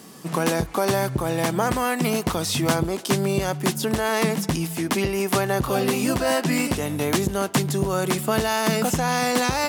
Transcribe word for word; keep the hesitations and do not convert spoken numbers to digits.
Collect, collect, collect my money, cause you are making me happy tonight. If you believe when I call you baby, then there is nothing to worry for life. Cause I like